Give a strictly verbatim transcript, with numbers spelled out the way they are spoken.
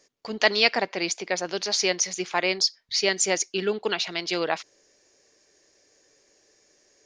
Contenia característiques de dotze ciències diferents, ciències i l'un coneixement geogràfic.